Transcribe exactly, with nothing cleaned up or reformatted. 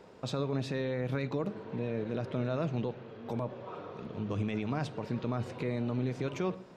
Pasado con ese récord de, de las toneladas, un dos coma dos y medio más por ciento más que en dos mil dieciocho.